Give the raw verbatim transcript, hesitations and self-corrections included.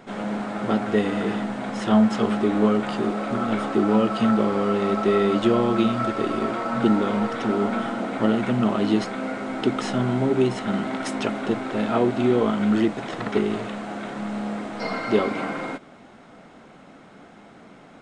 but the sounds of the work of the working or the jogging they belong to, well, I don't know, I just took some movies and extracted the audio and ripped the, the audio.